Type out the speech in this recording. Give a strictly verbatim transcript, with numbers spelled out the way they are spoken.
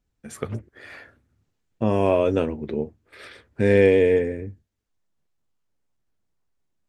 ですかね。ああ、なるほど。ええ、